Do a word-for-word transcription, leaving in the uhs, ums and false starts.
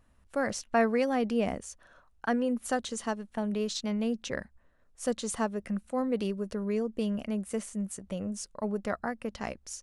First, by real ideas, I mean such as have a foundation in nature, such as have a conformity with the real being and existence of things or with their archetypes,